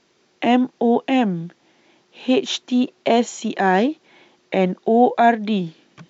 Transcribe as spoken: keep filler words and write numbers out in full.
M O M H T S C I and O R D